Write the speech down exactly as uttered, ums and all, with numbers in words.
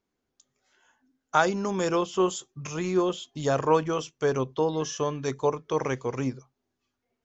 Hay numerosos ríos y arroyos pero todos son de corto recorrido.